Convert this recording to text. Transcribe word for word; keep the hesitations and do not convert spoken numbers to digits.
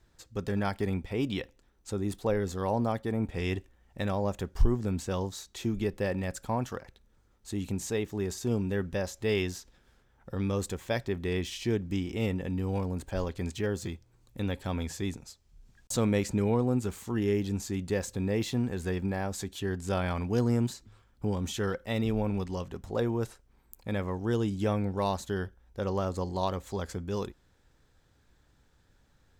but they're not getting paid yet. So these players are all not getting paid and all have to prove themselves to get that Nets contract. So you can safely assume their best days or most effective days should be in a New Orleans Pelicans jersey in the coming seasons. Also makes New Orleans a free agency destination as they've now secured Zion Williams, who I'm sure anyone would love to play with, and have a really young roster that allows a lot of flexibility.